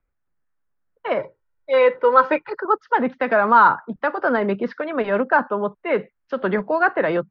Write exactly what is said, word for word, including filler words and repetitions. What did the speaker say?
で、えっと、まあ、せっかくこっちまで来たから、まあ、行ったことないメキシコにも寄るかと思って、ちょっと旅行がてら寄っ